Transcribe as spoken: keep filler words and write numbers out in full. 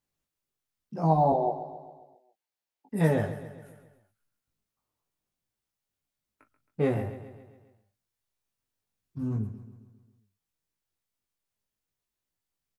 ああ、ええ、ええ、うん。